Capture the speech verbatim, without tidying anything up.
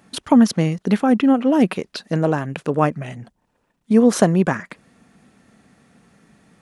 Just promise me that if I do not like it in the land of the white men, you will send me back.